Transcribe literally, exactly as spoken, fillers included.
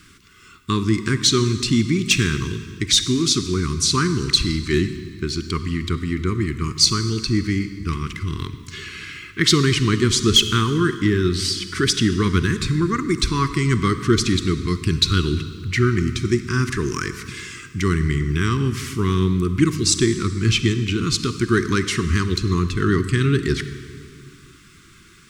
of the X-Zone T V channel exclusively on SimulTV. Visit w w w dot simul t v dot com. X-Zone, my guest this hour is Christy Robinette, and we're going to be talking about Christy's new book entitled Journey to the Afterlife. Joining me now from the beautiful state of Michigan, just up the Great Lakes from Hamilton, Ontario, Canada, is